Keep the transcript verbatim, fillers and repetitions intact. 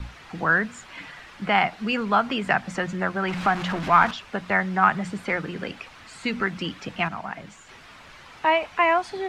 words, that we love these episodes and they're really fun to watch, but they're not necessarily like super deep to analyze. I, I also